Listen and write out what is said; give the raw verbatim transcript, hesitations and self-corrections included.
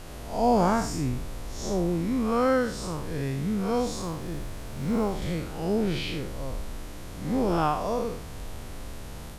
Oh, I see. Oh, you learn, and you know, you don't take ownership of. You allow others